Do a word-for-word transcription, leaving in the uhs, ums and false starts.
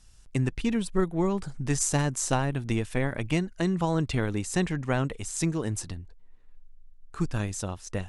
In the Petersburg world, this sad side of the affair again involuntarily centered round a single incident: Kutaisov's death.